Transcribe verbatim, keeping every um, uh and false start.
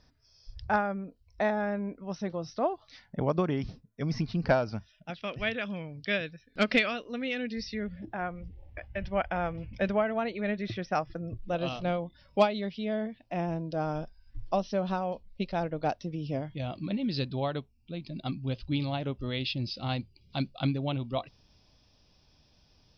Um, and você gostou? Eu adorei. Eu me senti em casa. I felt right at home. Good. Okay, well, let me introduce you. Um, Edu- um, Eduardo, why don't you introduce yourself and let us uh, know why you're here and uh, also how Ricardo got to be here. Yeah, my name is Eduardo Playton. I'm with Greenlight Operations. I'm, I'm, I'm the one who brought